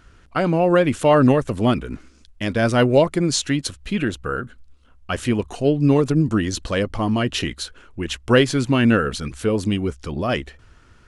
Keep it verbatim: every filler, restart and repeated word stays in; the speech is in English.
I am already far north of London, and as I walk in the streets of Petersburg, I feel a cold northern breeze play upon my cheeks, which braces my nerves and fills me with delight.